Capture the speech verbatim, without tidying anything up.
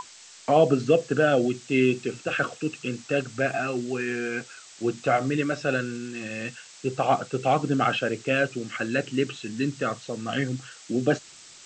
اه بالظبط بقى، وتفتحي خطوط انتاج بقى و... وتعملي مثلا آه، تتع... تتعاقدي مع شركات ومحلات لبس اللي انت هتصنعيهم وبس.